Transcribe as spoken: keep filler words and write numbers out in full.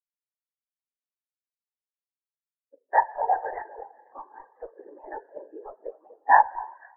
Está colaborando con nuestro primer objetivo segmentado.